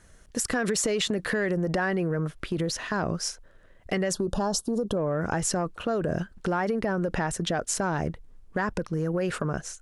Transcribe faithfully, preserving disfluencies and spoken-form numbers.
This conversation occurred in the dining room of Peter's house, and as we passed through the door, I saw Clodagh gliding down the passage outside, rapidly away from us.